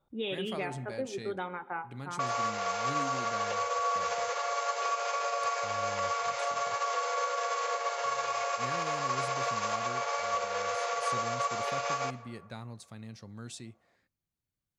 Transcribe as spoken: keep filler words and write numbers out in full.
Ieri il gatto ha bevuto da una tazza. Dimension is getting really, really bad. Um, Marianne, Elizabeth, and Robert, uh, siblings, would effectively be at Donald's financial mercy.